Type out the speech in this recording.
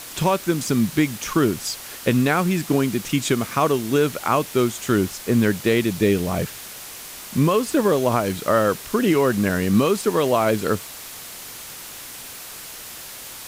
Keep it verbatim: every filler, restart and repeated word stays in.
taught them some big truths, and now he's going to teach them how to live out those truths in their day-to-day life. Most of our lives are pretty ordinary, and most of our lives are